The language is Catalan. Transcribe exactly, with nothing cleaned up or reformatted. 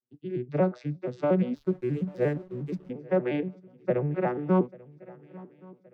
Hidròxid de sodi s'utilitzen indistintament per a un gran nombre.